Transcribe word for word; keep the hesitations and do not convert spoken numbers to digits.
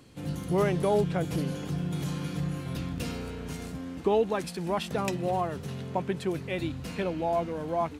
We're in gold country. Gold likes to rush down water, bump into an eddy, hit a log or a rock,